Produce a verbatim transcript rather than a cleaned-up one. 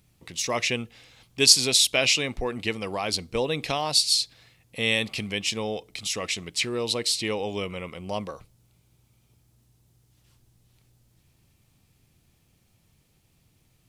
construction. This is especially important given the rise in building costs and conventional construction materials like steel, aluminum, and lumber.